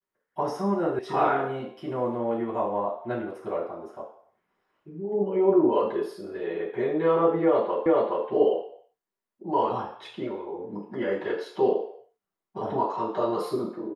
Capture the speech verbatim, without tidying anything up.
あ、そうなんでちなみはい。に昨日の夕飯は何を作られたんですか？昨日の夜はですね、ペンネアラビアータ、ビアータと、まあ、はい。チキンを焼いたやつと、あはい。とまあ簡単なスープ